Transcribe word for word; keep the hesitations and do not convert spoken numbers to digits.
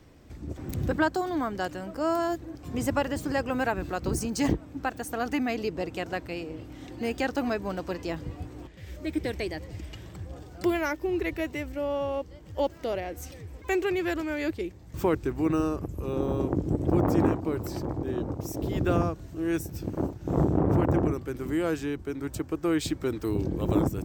Pe platou nu m-am dat încă, mi se pare destul de aglomerat pe platou, sincer. În partea asta la altă e mai liber, chiar dacă e, nu e chiar tocmai bună pârtia. De câte ori te-ai dat? Până acum, cred că de vreo opt ore azi. Pentru nivelul meu e ok. Foarte bună, uh, puține părți de schida, în rest foarte bună pentru viraje, pentru începători și pentru avansați.